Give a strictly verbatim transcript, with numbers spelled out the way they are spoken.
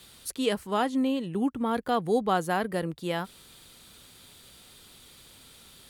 اس کی افواج نے لوٹ مار کا وہ بازار گرم کیا